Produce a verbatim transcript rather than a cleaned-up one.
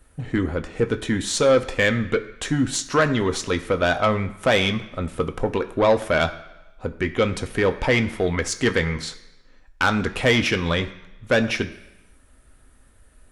who had hitherto served him but too strenuously for their own fame and for the public welfare, had begun to feel painful misgivings, and occasionally ventured